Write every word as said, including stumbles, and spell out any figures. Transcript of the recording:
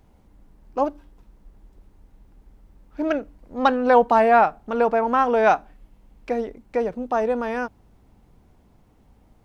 แล้วเฮ้ยมันมันเร็วไปอ่ะมันเร็วไปมากๆเลยอ่ะแกแกอย่าเพิ่งไปได้ไหมอ่ะ